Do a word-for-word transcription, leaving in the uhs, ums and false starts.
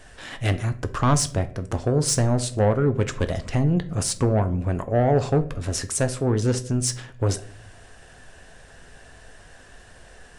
and at the prospect of the wholesale slaughter which would attend a storm when all hope of a successful resistance was